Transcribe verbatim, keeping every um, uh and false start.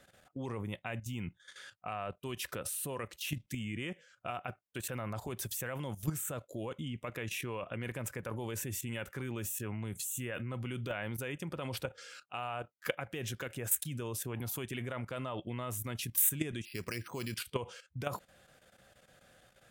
уровня один точка сорок четыре, то есть она находится все равно высоко, и пока еще американская торговая сессия не открылась, мы все наблюдаем за этим, потому что, опять же, как я скидывал сегодня в свой телеграм-канал, у нас, значит, следующее происходит, что доход